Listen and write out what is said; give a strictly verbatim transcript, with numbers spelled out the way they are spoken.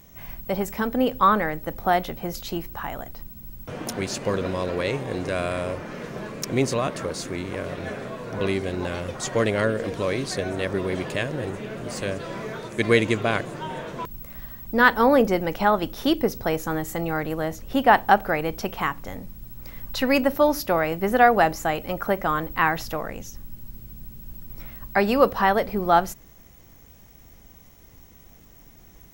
that his company honored the pledge of his chief pilot. We supported them all the way, and uh, it means a lot to us. We um, believe in uh, supporting our employees in every way we can, and it's a good way to give back. Not only did McKelvey keep his place on the seniority list, he got upgraded to captain. To read the full story, visit our website and click on Our Stories. Are you a pilot who loves